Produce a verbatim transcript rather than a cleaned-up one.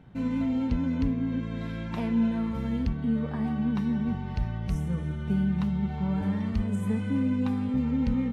Em nói yêu anh rồi tình qua rất nhanh.